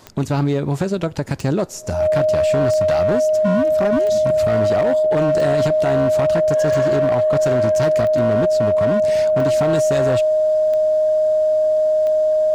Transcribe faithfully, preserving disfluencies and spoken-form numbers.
Und zwar haben wir Professor Doktor Katja Lotz da. Katja, schön, dass du da bist. Mhm, freue mich. Ich freue mich auch. Und äh, ich habe deinen Vortrag tatsächlich eben auch Gott sei Dank die Zeit gehabt, ihn mal mitzubekommen. Und ich fand es sehr, sehr